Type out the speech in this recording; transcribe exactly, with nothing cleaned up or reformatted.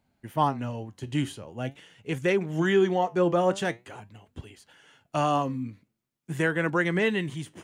your Fontenot to do so. Like, if they really want Bill Belichick, God, no, please. Um, they're going to bring him in, and he's